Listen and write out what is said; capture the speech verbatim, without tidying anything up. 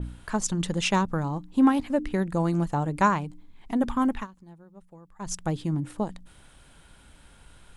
Accustomed to the chaparral, he might have appeared going without a guide, and upon a path never before pressed by human foot.